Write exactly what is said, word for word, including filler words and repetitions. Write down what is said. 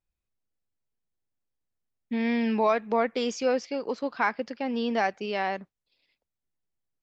हम्म बहुत बहुत टेस्टी। और उसके उसको खा के तो क्या नींद आती है यार।